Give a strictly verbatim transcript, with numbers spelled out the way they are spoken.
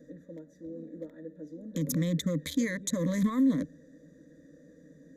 It's made to appear totally harmless.